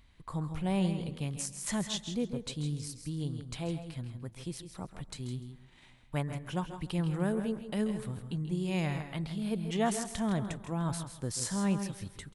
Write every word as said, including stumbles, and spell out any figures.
complain against such liberties being taken with his property, when the clock began rolling over in the air, and he had just time to grasp the sides of it to